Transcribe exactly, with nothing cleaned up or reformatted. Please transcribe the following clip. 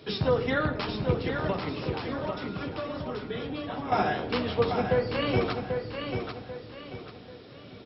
You're still here? You're still here? You're fucking shit. You're fucking shit. Baby. Why? You're supposed to get that game.